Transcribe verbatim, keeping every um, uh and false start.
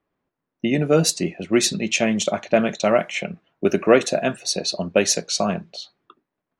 The university has recently changed academic direction with a greater emphasis on basic science.